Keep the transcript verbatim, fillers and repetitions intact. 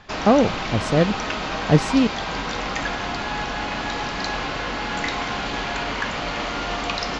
Oh, I said, I see.